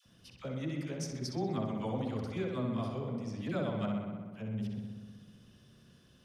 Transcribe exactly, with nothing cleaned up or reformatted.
ich bei mir die Grenze gezogen habe und warum ich auch Triathlon mache und diese Jedermann-Rennen nicht